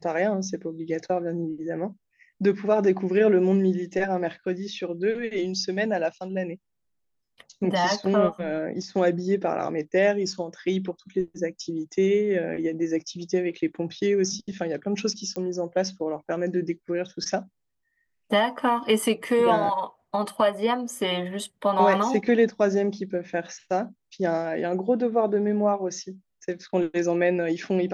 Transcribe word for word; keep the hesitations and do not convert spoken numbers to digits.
volontariat, hein, c'est pas obligatoire bien évidemment, de pouvoir découvrir le monde militaire un mercredi sur deux et une semaine à la fin de l'année. Donc ils sont, euh, ils sont habillés par l'armée de terre, ils sont en treillis pour toutes les activités, euh, il y a des activités avec les pompiers aussi, enfin il y a plein de choses qui sont mises en place pour leur permettre de découvrir tout ça. D'accord, et c'est que ben, en, en troisième, c'est juste pendant ouais, un an? C'est que les troisièmes qui peuvent faire ça. Puis il y, y a un gros devoir de mémoire aussi, c'est parce qu'on les emmène, ils, font, ils